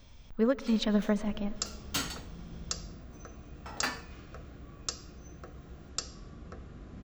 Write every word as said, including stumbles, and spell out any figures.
We looked at each other for a second.